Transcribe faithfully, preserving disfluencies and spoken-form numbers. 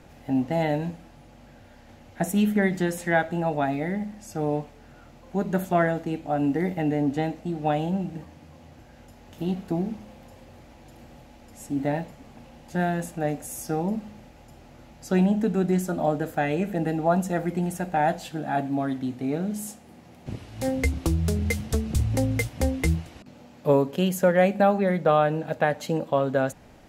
And then, as if you're just wrapping a wire, so put the floral tape under and then gently wind. Okay, two. See that? Just like so. So you need to do this on all the five, and then once everything is attached, we'll add more details. Okay, so right now we are done attaching all the